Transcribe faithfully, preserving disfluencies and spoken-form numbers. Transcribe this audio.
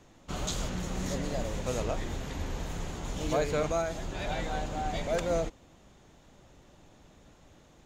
झाला bye sir bye bye sir